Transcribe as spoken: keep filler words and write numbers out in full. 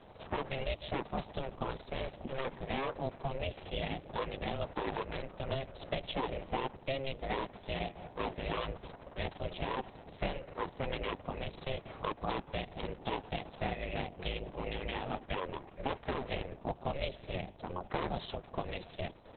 Combination custom courses non creati connessie a livello parlamentare specializzate grazie a grant refugiati sin asemenea comisii aflate în toate țările din Uniunea Europeană. Dacă avem o comisie sau măcar o subcomisie